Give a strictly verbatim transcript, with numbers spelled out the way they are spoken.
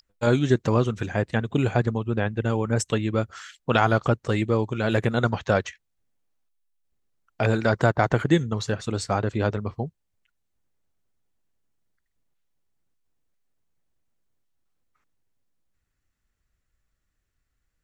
يوجد توازن في الحياة، يعني كل حاجة موجودة عندنا وناس طيبة والعلاقات طيبة وكلها، لكن أنا محتاج. هل تعتقدين أنه سيحصل السعادة في هذا المفهوم؟